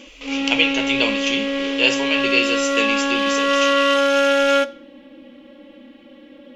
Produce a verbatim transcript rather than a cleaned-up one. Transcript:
I mean cutting down the tree. As for mine, the guy is just standing still beside the tree.